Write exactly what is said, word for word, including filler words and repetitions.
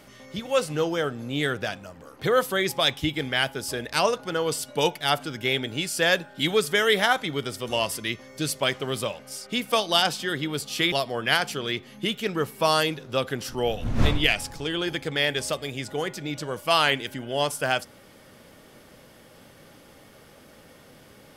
He was nowhere near that number. Paraphrased by Keegan Matheson, Alek Manoah spoke after the game and he said he was very happy with his velocity despite the results. He felt last year he was chased a lot more naturally. He can refine the control. And yes, clearly the command is something he's going to need to refine if he wants to have